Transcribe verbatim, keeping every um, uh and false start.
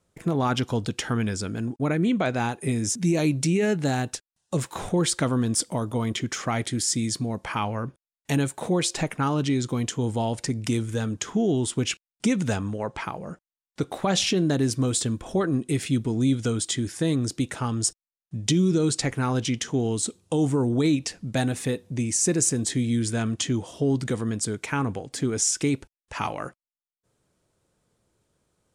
technological determinism. And what I mean by that is the idea that, of course, governments are going to try to seize more power. And of course, technology is going to evolve to give them tools which give them more power. The question that is most important, if you believe those two things, becomes, do those technology tools overweight benefit the citizens who use them to hold governments accountable, to escape power?